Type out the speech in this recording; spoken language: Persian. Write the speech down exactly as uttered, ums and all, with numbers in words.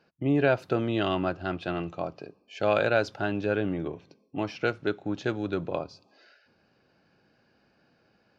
می رفت و می آمد همچنان کاتب. شاعر از پنجره می گفت. مشرف به کوچه بود و باز.